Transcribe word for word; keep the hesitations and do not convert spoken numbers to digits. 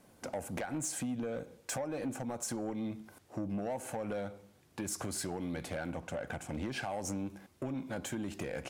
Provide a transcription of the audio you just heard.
auf ganz viele tolle Informationen, humorvolle Diskussionen mit Herrn Doktor Eckhard von Hirschhausen und natürlich der